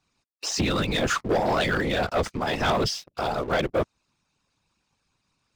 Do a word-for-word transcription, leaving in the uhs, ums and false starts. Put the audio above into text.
ceiling-ish wall area of my house, uh, right above